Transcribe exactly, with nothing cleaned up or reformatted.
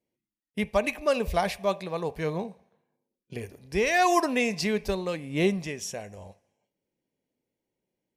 ఈ పనికిమాలిన ఫ్లాష్ బ్యాక్ల వల్ల ఉపయోగం లేదు. దేవుడు నీ జీవితంలో ఏం చేశాడో